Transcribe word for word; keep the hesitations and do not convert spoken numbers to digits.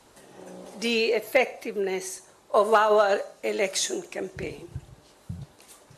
the effectiveness of our election campaign.